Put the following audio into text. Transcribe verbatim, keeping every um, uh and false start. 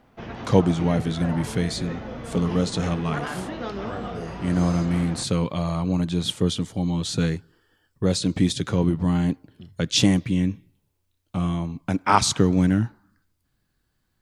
Kobe's wife is going to be facing for the rest of her life. You know what I mean? So uh, I want to just first and foremost say, rest in peace to Kobe Bryant, a champion, um, an Oscar winner,